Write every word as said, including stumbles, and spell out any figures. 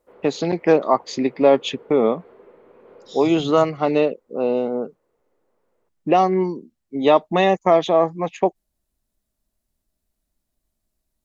kesinlikle aksilikler çıkıyor. O yüzden hani e, plan yapmaya karşı aslında çok